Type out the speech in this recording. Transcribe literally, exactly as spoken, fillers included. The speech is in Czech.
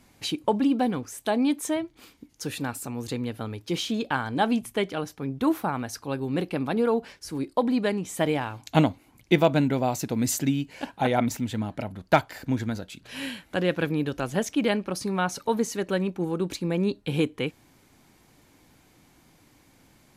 naši oblíbenou stanici, což nás samozřejmě velmi těší a navíc teď alespoň doufáme s kolegou Mirkem Vaňurou svůj oblíbený seriál. Ano, Iva Bendová si to myslí a já myslím, že má pravdu. Tak, můžeme začít. Tady je první dotaz. Hezký den, prosím vás o vysvětlení původu příjmení Hitty.